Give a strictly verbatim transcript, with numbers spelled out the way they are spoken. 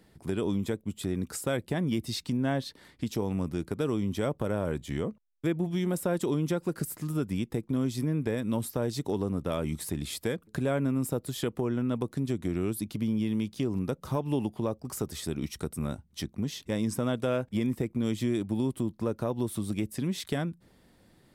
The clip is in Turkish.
oyuncak bütçelerini kısarken yetişkinler hiç olmadığı kadar oyuncağa para harcıyor. Ve bu büyüme sadece oyuncakla kısıtlı da değil, teknolojinin de nostaljik olanı daha yükselişte. Klarna'nın satış raporlarına bakınca görüyoruz, iki bin yirmi iki yılında kablolu kulaklık satışları üç katına çıkmış. Yani insanlar daha yeni teknoloji Bluetooth'la kablosuzu getirmişken